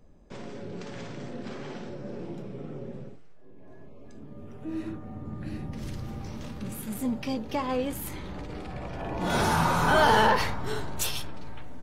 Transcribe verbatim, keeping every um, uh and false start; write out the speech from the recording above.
This isn't good, guys. Ugh.